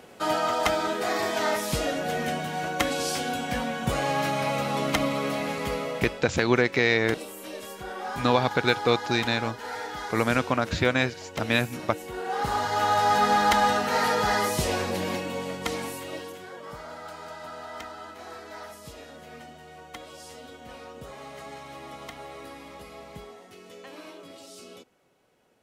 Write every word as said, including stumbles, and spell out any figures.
Que te asegure que no vas a perder todo tu dinero. Por lo menos con acciones también es bastante.